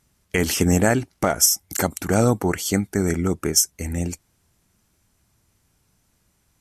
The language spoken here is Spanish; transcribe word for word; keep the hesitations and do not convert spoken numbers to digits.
El general Paz, capturado por gente de López en el